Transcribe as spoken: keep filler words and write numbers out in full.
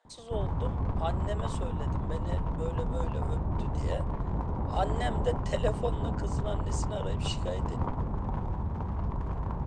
oldum. Anneme söyledim beni böyle böyle öptü diye. Annem de telefonla kızın annesini arayıp şikayet etti.